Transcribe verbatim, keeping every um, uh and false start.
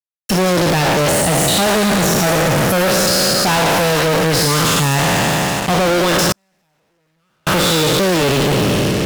thrilled about this, as Harvard is part of the first Cloudflare Workers Launchpad, although we want to officially affiliated with